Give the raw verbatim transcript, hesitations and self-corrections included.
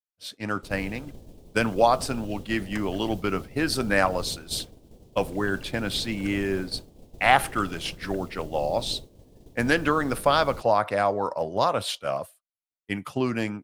entertaining. Then Watson will give you a little bit of his analysis of where Tennessee is after this Georgia loss. And then during the five o'clock hour, a lot of stuff, including